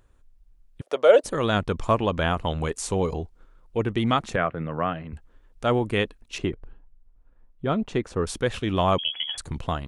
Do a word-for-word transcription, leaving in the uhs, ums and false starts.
If the birds are allowed to puddle about on wet soil, or to be much out in the rain, they will get chip. Young chicks are especially liable to this complaint.